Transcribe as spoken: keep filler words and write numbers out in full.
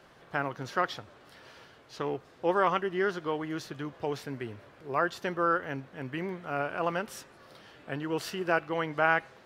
panel construction. So over one hundred years ago, we used to do post and beam, large timber and, and beam uh, elements. And you will see that going back